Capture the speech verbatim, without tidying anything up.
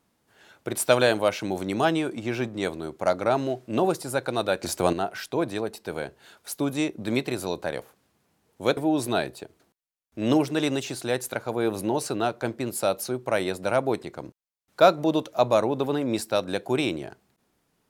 Представляем вашему вниманию ежедневную программу «Новости законодательства» на «Что делать ТВ». В студии Дмитрий Золотарев. В этом вы узнаете, нужно ли начислять страховые взносы на компенсацию проезда работникам, как будут оборудованы места для курения,